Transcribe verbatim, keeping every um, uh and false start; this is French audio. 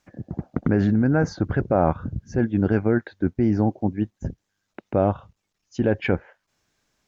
Mais une menace se prépare, celle d'une révolte de paysans conduite par Silatchoff.